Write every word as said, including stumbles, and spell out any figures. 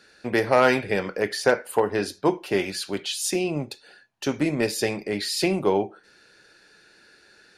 behind him except for his bookcase, which seemed to be missing a single